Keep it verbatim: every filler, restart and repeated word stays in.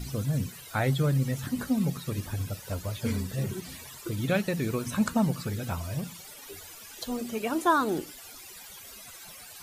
님께서는 아이조아님의 상큼한 목소리 반갑다고 하셨는데 그 일할 때도 이런 상큼한 목소리가 나와요? 저는 되게 항상